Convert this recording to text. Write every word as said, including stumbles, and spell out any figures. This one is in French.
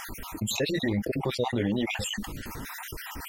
Il s'agit d'une composante de l'univers.